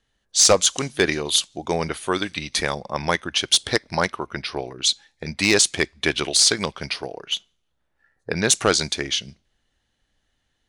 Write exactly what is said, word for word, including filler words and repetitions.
Subsequent videos will go into further detail on Microchip's P I C microcontrollers and D S P I C digital signal controllers. In this presentation,